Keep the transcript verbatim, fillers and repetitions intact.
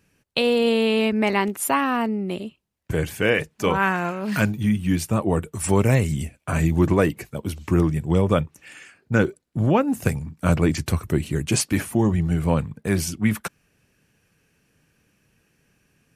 E melanzane. Perfetto. Wow. And you used that word, vorrei, I would like. That was brilliant. Well done. Now, one thing I'd like to talk about here, just before we move on, is we've